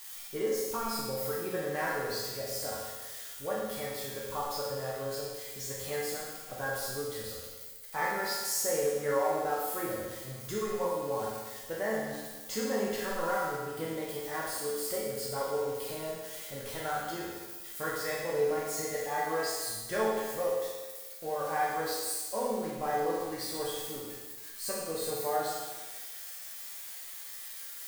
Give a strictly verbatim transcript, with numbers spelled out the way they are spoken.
It is possible for even anagrams to get stuck. One cancer that pops up in agorism is the cancer of absolutism. Agorists say that we are all about freedom and doing what we want, but then too many turn around and begin making absolute statements about what we can and cannot do. For example, they might say that agorists don't vote, or agorists only buy locally sourced food. Some go so far as